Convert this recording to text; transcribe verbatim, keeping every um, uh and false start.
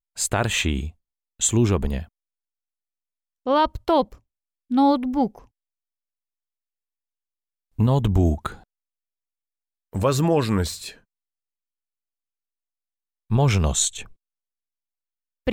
Starší, služobne. Laptop, ноутбук. Notebook. Возможность. Možnosť.